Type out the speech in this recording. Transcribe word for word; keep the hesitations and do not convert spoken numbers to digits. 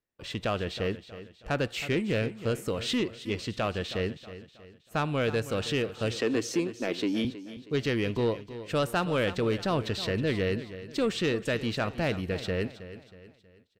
是照着神，他的全人和所事也是照着神。撒母耳的所事和神的心乃是一。为这缘故，说撒母耳这位照着神的人，就是在地上代理的神。